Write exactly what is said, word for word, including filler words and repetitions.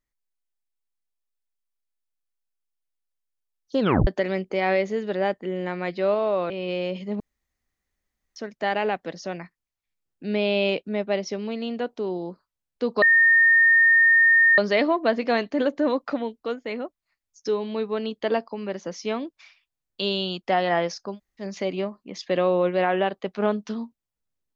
Sí, no. Totalmente, a veces, ¿verdad? La mayor eh, de soltar a la persona. Me, me pareció muy lindo tu, tu co- consejo, básicamente lo tomo como un consejo. Estuvo muy bonita la conversación y te agradezco mucho, en serio, y espero volver a hablarte pronto.